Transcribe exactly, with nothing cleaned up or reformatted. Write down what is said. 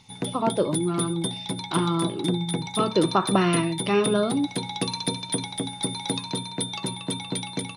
pho tượng uh, uh, pho tượng Phật Bà cao lớn.